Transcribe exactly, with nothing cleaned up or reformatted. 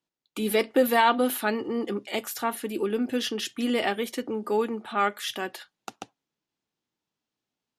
Die Wettbewerbe fanden im extra für die Olympischen Spiele errichteten Golden Park statt.